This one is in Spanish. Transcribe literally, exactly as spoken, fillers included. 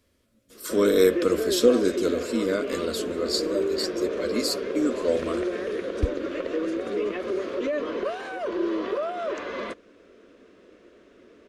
Fue profesor de teología en las universidades de París y Roma.